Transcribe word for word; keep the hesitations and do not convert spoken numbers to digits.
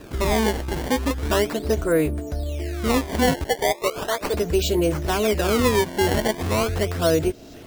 I am a specific folk of the group. Let's not forget that class division is valid only if the other part of the code is